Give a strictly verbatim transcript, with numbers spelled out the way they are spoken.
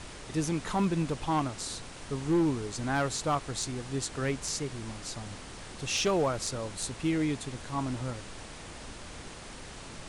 It is incumbent upon us, the rulers and aristocracy of this great city, my son, to show ourselves superior to the common herd.